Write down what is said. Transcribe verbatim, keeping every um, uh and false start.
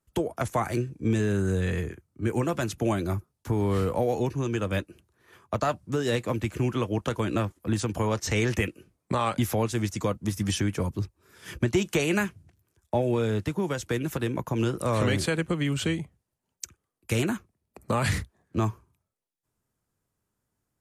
stor erfaring med, øh, med undervandsboringer på øh, over otte hundrede meter vand. Og der ved jeg ikke, om det er Knut eller Ruth, der går ind og, og ligesom prøver at tale den. Nej. I forhold til, hvis de, godt, hvis de vil søge jobbet. Men det er Ghana, og øh, det kunne jo være spændende for dem at komme ned og... Kan man ikke tage det på V U C? Ghana? Nej. Nå.